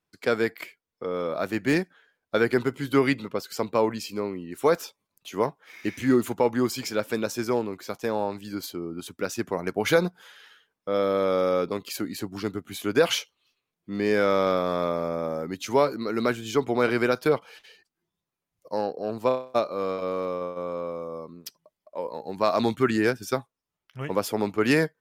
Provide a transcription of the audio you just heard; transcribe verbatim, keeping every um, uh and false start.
qu'avec euh, A V B, avec un peu plus de rythme, parce que Sampaoli, sinon, il est fouette, tu vois. Et puis, euh, il ne faut pas oublier aussi que c'est la fin de la saison, donc certains ont envie de se, de se placer pour l'année prochaine. Euh, donc, il se, il se bouge un peu plus le derche. Mais, euh, mais tu vois, le match de Dijon, pour moi, est révélateur. On, on va... Euh, on va à Montpellier, hein, c'est ça ? Oui. On va sur Montpellier.